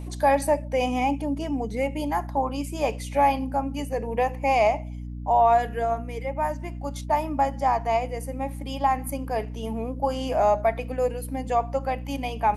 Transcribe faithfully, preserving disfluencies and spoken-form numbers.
कर सकते हैं, क्योंकि मुझे भी ना थोड़ी सी एक्स्ट्रा इनकम की ज़रूरत है। और अ, मेरे पास भी कुछ टाइम बच जाता है, जैसे मैं फ्रीलांसिंग करती हूँ, कोई पर्टिकुलर उसमें जॉब तो करती नहीं,